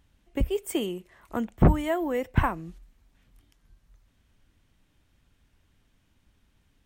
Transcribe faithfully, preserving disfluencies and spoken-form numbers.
Be gei ti, ond pwy a ŵyr pam?